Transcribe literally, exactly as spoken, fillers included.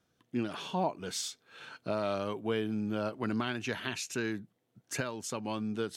you know, heartless uh, when uh, when a manager has to tell someone that